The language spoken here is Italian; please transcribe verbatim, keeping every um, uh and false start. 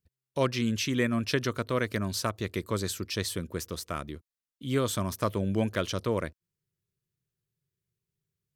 Oggi in Cile non c'è giocatore che non sappia che cosa è successo in questo stadio. Io sono stato un buon calciatore.